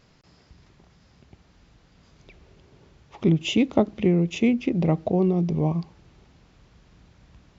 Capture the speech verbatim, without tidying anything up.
включи как приручить дракона два